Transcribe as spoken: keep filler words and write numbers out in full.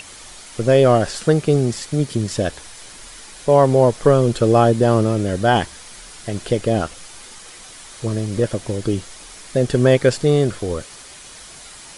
for they are a slinking, sneaking set, far more prone to lie down on their back and kick out, when in difficulty, than to make a stand for it.